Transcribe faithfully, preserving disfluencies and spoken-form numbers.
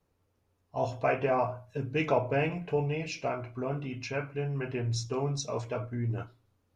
Auch bei der A Bigger Bang Tournee stand Blondie Chaplin mit den Stones auf der Bühne.